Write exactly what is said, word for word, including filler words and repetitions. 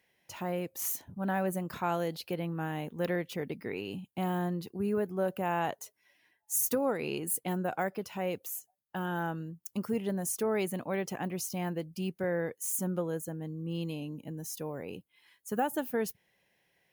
types when I was in college getting my literature degree. And we would look at stories and the archetypes um, included in the stories in order to understand the deeper symbolism and meaning in the story. So that's the first